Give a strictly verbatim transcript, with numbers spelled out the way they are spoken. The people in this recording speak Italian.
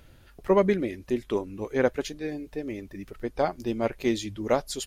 Probabilmente il tondo era precedentemente di proprietà dei marchesi Durazzo-Spada.